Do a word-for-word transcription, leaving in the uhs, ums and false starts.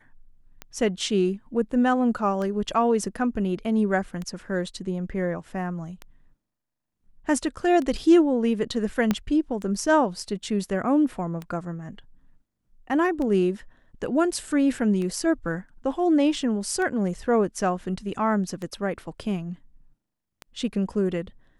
said she, with the melancholy which always accompanied any reference of hers to the imperial family, has declared that he will leave it to the French people themselves to choose their own form of government. And I believe that once free from the usurper, the whole nation will certainly throw itself into the arms of its rightful king," she concluded,